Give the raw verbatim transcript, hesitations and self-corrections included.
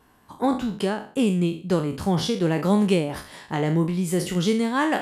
en tout cas, est né dans les tranchées de la Grande Guerre. À la mobilisation générale,